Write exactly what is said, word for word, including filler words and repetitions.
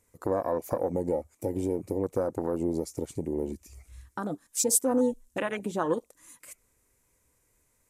taková alfa omega. Takže tohle já považuji za strašně důležitý. Ano, všestranný Radek Žalud,